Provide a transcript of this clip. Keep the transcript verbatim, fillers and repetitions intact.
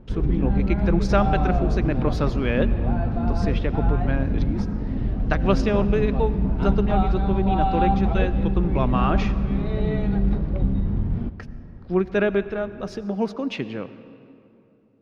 absurdní logiky, kterou sám Petr Fousek neprosazuje, to si ještě jako pojďme říct, tak vlastně on by jako za to měl být zodpovědný natolik, že to je potom blamáž, kvůli které by teda asi mohl skončit, že jo?